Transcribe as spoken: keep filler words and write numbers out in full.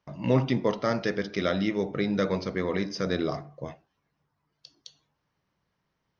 Molto importante perché l'allievo prenda consapevolezza dell'acqua.